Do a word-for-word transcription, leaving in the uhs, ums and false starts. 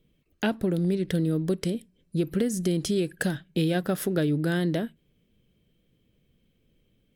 Apollo Milton Obote ye pulezidenti yekka eyakafuga Uganda